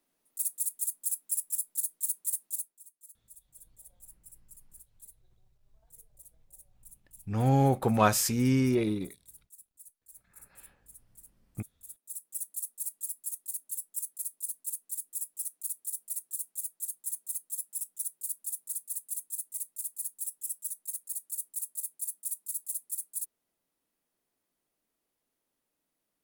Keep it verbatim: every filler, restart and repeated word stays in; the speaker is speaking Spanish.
No, como así?